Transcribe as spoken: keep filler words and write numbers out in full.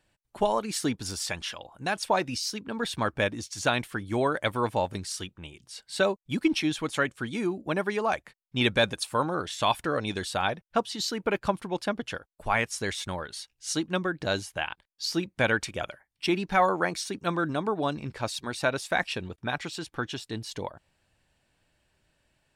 Quality sleep is essential, and that's why the Sleep Number Smart Bed is designed for your ever-evolving sleep needs. So you can choose what's right for you whenever you like. Need a bed that's firmer or softer on either side? Helps you sleep at a comfortable temperature. Quiets their snores. Sleep Number does that. Sleep better together. J D Power ranks Sleep Number number one in customer satisfaction with mattresses purchased in-store.